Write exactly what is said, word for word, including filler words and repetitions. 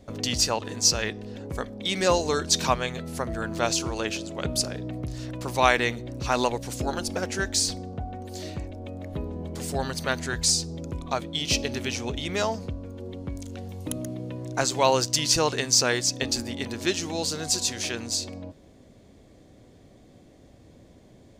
of detailed insight from email alerts coming from your investor relations website, providing high-level performance metrics, performance metrics of each individual email, as well as detailed insights into the individuals and institutions